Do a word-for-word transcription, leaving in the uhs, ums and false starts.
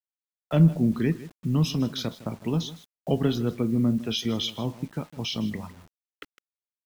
En concret, no són acceptables obres de pavimentació asfàltica o semblant.